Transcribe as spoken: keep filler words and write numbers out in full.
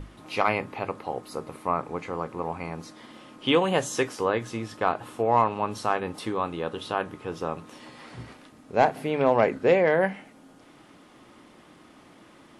giant pedipalps at the front, which are like little hands. He only has six legs. He's got four on one side and two on the other side because um, that female right there